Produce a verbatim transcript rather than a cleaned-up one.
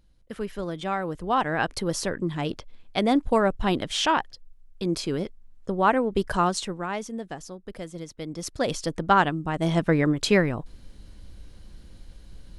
If we fill a jar with water up to a certain height and then pour a pint of shot into it, the water will be caused to rise in the vessel because it has been displaced at the bottom by the heavier material.